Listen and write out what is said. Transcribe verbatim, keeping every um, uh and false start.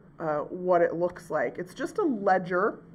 uh, what it looks like. It's just a ledger